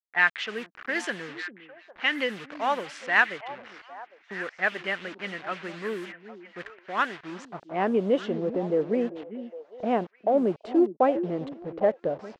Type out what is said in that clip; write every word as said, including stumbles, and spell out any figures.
actually prisoners, penned in with all those savages, who were evidently in an ugly mood, with quantities of ammunition within their reach, and only two white men to protect us.